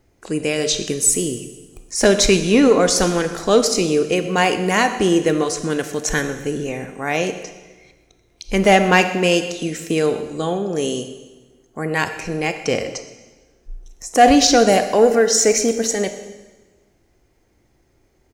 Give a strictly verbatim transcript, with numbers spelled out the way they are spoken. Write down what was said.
there that she can see. So to you or someone close to you, it might not be the most wonderful time of the year, right? And that might make you feel lonely or not connected. Studies show that over sixty percent of